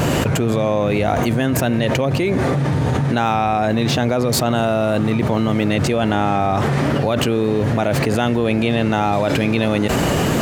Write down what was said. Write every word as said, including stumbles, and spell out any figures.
tuzo ya Events and Networking, na nilishangazwa sana nilipo nominatiwa na watu marafiki zangu wengine na watu wengine wenye